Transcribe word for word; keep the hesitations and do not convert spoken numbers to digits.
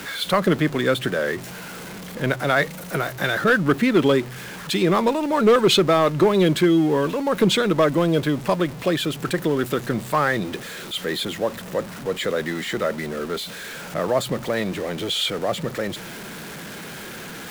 I was talking to people yesterday, and, and, I, and, I, and I heard repeatedly, gee, you know, I'm a little more nervous about going into, or a little more concerned about going into public places, particularly if they're confined spaces. What what what should I do? Should I be nervous? Uh, Ross McLean joins us. Uh, Ross McLean's